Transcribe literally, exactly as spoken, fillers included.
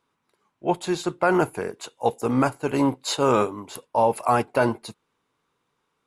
What is the benefit of the methoding terms of identity?